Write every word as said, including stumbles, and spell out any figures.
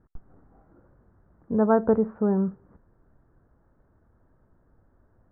Давай порисуем.